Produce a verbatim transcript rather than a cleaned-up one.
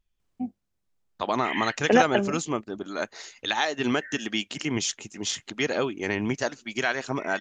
طب انا ما انا كده كده لا. من الفلوس ما بت... بال- العائد المادي اللي بيجي لي مش كت... مش كبير قوي، يعني ال مية ألف بيجي لي عليه خم...